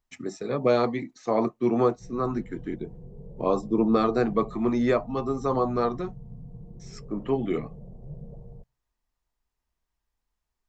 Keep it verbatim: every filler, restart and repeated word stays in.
mesela bayağı bir sağlık durumu açısından da kötüydü. Bazı durumlarda hani bakımını iyi yapmadığın zamanlarda sıkıntı oluyor.